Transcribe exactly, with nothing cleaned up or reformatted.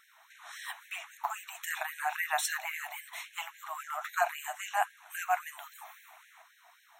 Bilboko hiritarren harrera sarearen helburu lorgarria dela nabarmendu du.